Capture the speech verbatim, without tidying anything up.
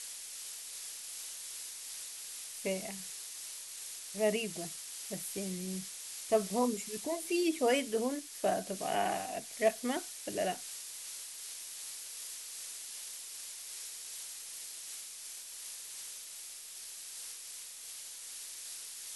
ف- غريبة بس يعني. طب هو مش بيكون فيه شوية دهون فتبقى رخمة ولا لا؟